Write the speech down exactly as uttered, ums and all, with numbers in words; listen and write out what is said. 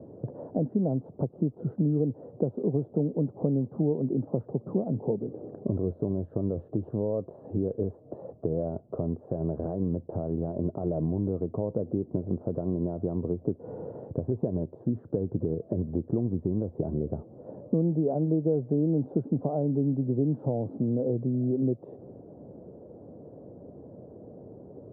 ein Finanzpaket zu schnüren, das Rüstung und Konjunktur und Infrastruktur ankurbelt. Und Rüstung ist schon das Stichwort. Hier ist der Konzern Rheinmetall ja in aller Munde. Rekordergebnis im vergangenen Jahr, wir haben berichtet. Das ist ja eine zwiespältige Entwicklung. Wie sehen das die Anleger? Nun, die Anleger sehen inzwischen vor allen Dingen die Gewinnchancen, die mit